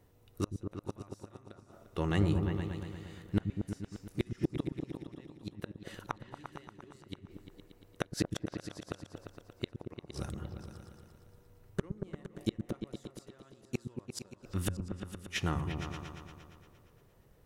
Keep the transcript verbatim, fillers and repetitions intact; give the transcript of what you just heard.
To není. Tak si pro mě je ta sociální izolace velmi